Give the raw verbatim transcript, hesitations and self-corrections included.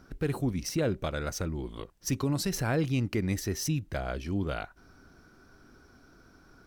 perjudicial para la salud. Si conoces a alguien que necesita ayuda,